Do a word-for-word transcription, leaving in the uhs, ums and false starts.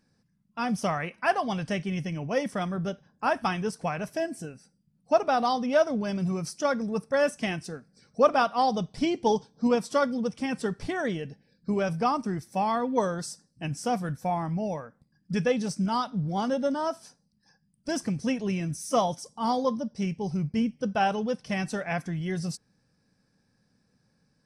I'm sorry, I don't want to take anything away from her, but I find this quite offensive. What about all the other women who have struggled with breast cancer? What about all the people who have struggled with cancer, period, who have gone through far worse and suffered far more? Did they just not want it enough? This completely insults all of the people who beat the battle with cancer after years of